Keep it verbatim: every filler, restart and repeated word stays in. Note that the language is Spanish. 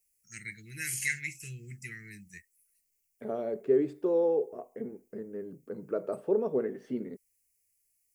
a recomendar? ¿Qué has visto últimamente? Uh, ¿qué he visto en, en, el, en plataformas o en el cine?